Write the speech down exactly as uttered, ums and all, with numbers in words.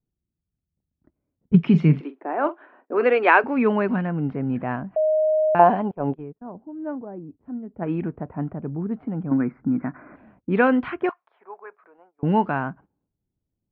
이 퀴즈 드릴까요? 오늘은 야구 용어에 관한 문제입니다. 한 경기에서 홈런과 삼 루타, 이 루타, 단타를 모두 치는 경우가 있습니다. 이런 타격 기록을 부르는 용어가